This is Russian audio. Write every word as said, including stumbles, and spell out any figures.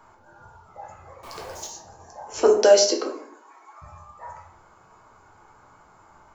фантастика